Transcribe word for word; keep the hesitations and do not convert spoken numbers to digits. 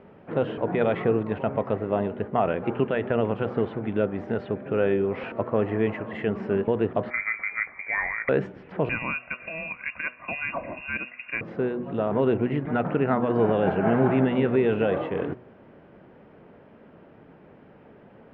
Też opiera się również na pokazywaniu tych marek. I tutaj te nowoczesne usługi dla biznesu, które już około dziewięć tysięcy młodych to jest tworzenie dla młodych ludzi, na których nam bardzo zależy. My mówimy, nie wyjeżdżajcie.